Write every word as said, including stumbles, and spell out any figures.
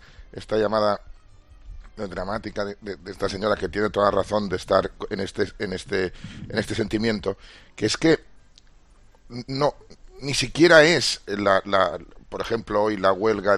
esta llamada dramática de, de, de esta señora, que tiene toda razón de estar en este en este en este sentimiento, que es que no ni siquiera es la, la por ejemplo hoy la huelga